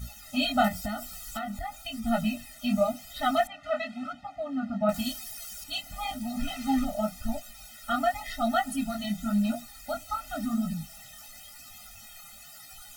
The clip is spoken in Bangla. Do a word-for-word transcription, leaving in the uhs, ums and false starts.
এই বার্তা আধ্যাত্মিকভাবে এবং সামাজিকভাবে গুরুত্বপূর্ণ তো বটেই, কিন্তু এর গভীর গৌণ অর্থ আমাদের সমাজ জীবনের জন্য অত্যন্ত জরুরি।